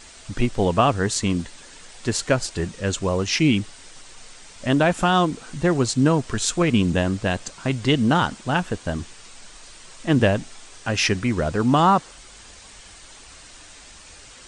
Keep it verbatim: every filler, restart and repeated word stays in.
The people about her seemed disgusted as well as she, and I found there was no persuading them that I did not laugh at them, and that I should be rather mob.